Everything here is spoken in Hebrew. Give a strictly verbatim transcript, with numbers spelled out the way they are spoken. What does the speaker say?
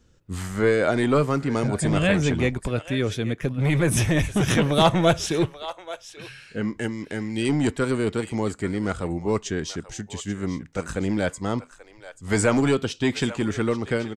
ואני לא הבנתי מה הם רוצים מהחיים שלי. כנראה זה גג פרטי, או שהם מקדמים את זה, זה חברה או משהו. הם נהיים יותר ויותר כמו הזקנים מהחבובות, שפשוט יושבים וטרחנים לעצמם, וזה אמור להיות השטיק של כאילו של לון מקרן.